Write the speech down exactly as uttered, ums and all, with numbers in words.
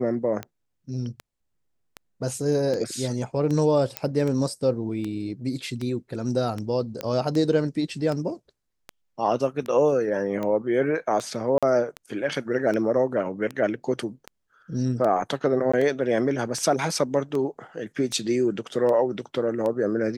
من بعض. مم. بس آه، بس يعني حوار ان هو حد يعمل ماستر وبي اتش دي والكلام ده عن بعد، هو حد يقدر يعمل بي اتش دي عن بعد؟ اعتقد اه يعني هو بيرجع، اصل هو في الاخر بيرجع لمراجع وبيرجع لكتب. امم. فاعتقد ان هو يقدر يعملها، بس على حسب برضو البي اتش دي والدكتوراه او الدكتوراه اللي هو بيعملها دي